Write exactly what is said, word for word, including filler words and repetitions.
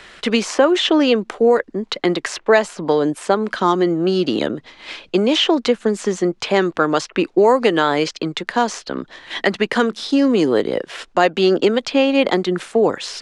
To be socially important and expressible in some common medium, initial differences in temper must be organized into custom and become cumulative by being imitated and enforced.